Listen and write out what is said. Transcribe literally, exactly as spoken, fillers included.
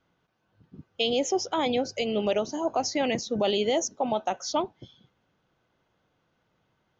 En esos años, en numerosas ocasiones, su validez como taxón fue cuestionada.